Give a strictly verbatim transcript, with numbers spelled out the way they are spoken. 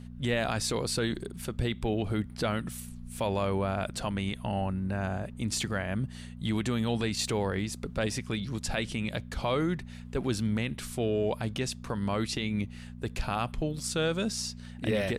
Yeah, I saw. So for people who don't f- follow uh, Tommy on uh, Instagram, you were doing all these stories, but basically you were taking a code that was meant for, I guess, promoting the carpool service, and yeah. you